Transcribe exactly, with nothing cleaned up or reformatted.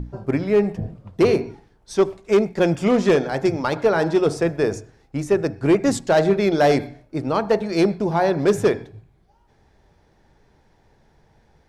brilliant day. So in conclusion, I think Michelangelo said this. He said the greatest tragedy in life is not that you aim too high and miss it.